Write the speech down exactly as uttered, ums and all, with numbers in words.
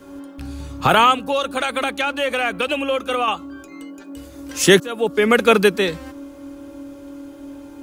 हराम को और खड़ा खड़ा क्या देख रहा है, कदम लोड करवा। शेख साहब वो पेमेंट कर देते।